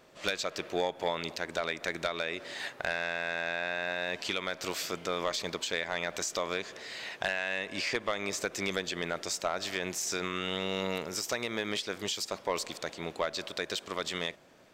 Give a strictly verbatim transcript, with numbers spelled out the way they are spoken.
Plecza typu opon i tak dalej, i tak dalej, e, kilometrów do, właśnie do przejechania testowych e, i chyba niestety nie będzie mnie na to stać, więc mm, zostaniemy, myślę, w Mistrzostwach Polski w takim układzie. Tutaj też prowadzimy